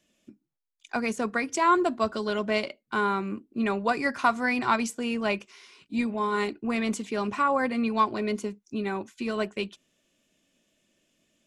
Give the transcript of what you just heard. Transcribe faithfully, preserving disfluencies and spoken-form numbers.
Okay, so break down the book a little bit, um, you know, what you're covering. Obviously, like, you want women to feel empowered and you want women to, you know, feel like they